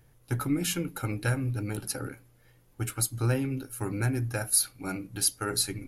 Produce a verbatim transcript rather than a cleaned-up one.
The commission condemned the military, which was blamed for many deaths when dispersing